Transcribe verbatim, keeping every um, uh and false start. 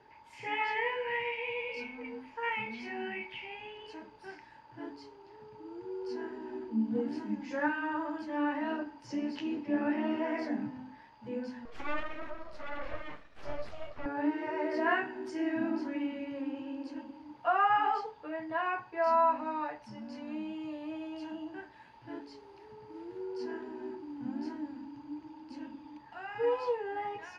If you drown, I help to keep your head up. You your head up to breathe. Open up your heart to me. Relax